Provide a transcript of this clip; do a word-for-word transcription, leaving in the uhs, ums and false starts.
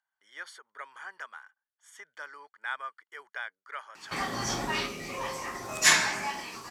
यस ब्रह्माण्डमा सिद्धलोक नामक एउटा ग्रह छ।